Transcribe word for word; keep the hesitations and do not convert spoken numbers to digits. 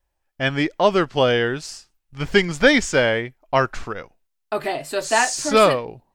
and the other players, the things they say are true. Okay, so if that person... So...